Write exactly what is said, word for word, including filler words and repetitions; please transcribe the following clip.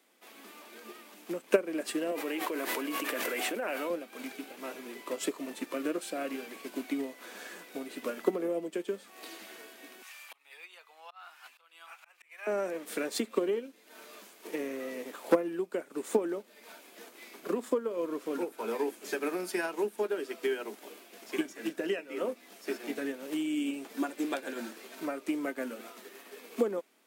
no está relacionado por ahí con la política tradicional, ¿no? La política más del Consejo Municipal de Rosario, del Ejecutivo Municipal. ¿Cómo les va, muchachos? Buen mediodía, ¿cómo va, Antonio? Antes que nada, Francisco Orel, eh, Juan Lucas Rufolo. ¿Rúfolo o Rufolo? Rúfolo, Rúfolo. Se pronuncia Rúfolo y se escribe Rúfolo. Sí, I- italiano, ¿no? Sí, sí. Italiano. Y Martín Bacaloni. Martín Bacaloni. Bueno,